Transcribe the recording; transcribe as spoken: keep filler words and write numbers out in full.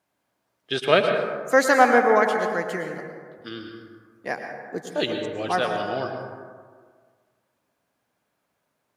Just what? First time I'm ever watching the Criterion. Mm. Yeah. Which, oh, you need to watch Marvel. That one more.